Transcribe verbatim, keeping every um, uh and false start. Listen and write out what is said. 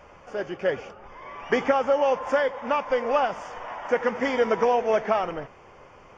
education, because it will take nothing less to compete in the global economy.